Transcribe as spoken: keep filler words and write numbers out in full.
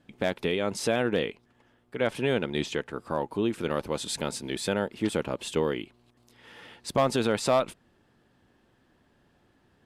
Pack day on Saturday. Good afternoon. I'm News Director Carl Cooley for the Northwest Wisconsin News Center. Here's our top story. Sponsors are sought